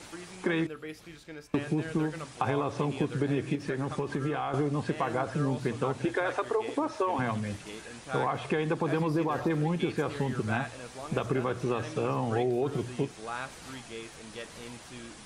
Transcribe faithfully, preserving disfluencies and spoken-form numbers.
creio que o custo, a relação custo-benefício não fosse viável e não se pagasse nunca. Então fica essa preocupação realmente. Eu acho que ainda podemos debater muito esse assunto, né, da privatização ou outro